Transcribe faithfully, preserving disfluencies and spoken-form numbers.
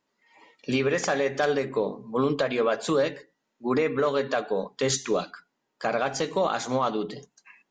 Librezale taldeko boluntario batzuek gure blogetako testuak kargatzeko asmoa dute.